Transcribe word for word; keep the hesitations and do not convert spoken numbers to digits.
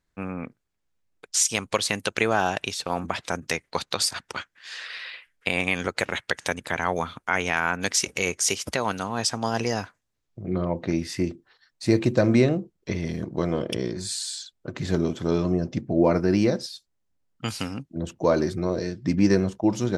mm, cien por ciento privada y son bastante costosas, pues. En lo que respecta a Nicaragua, allá no exi- existe o no esa modalidad. No, ok, sí. Sí, aquí también, eh, bueno, es, aquí se lo, se lo denomina tipo guarderías, Ujú. los cuales, ¿no? Eh, dividen los cursos de